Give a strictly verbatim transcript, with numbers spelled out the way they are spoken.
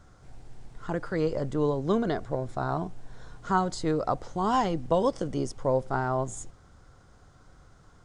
how to create a dual illuminant profile, how to apply both of these profiles